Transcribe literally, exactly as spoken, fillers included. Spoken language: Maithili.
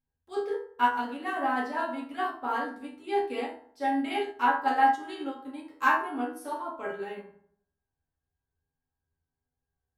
पुत्र आ अगिला राजा विग्रहपाल द्वितीयकेँ चण्डेल आ कलाचुरी लोकनिक आक्रमण सहय पड़लनि।